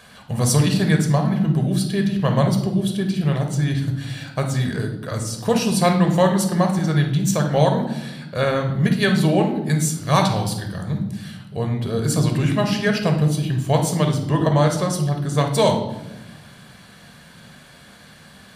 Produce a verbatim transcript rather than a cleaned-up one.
Und was soll ich denn jetzt machen? Ich bin berufstätig, mein Mann ist berufstätig und dann hat sie, hat sie äh, als Kurzschlusshandlung Folgendes gemacht. Sie ist an dem Dienstagmorgen äh, mit ihrem Sohn ins Rathaus gegangen und äh, ist also durchmarschiert, stand plötzlich im Vorzimmer des Bürgermeisters und hat gesagt, so,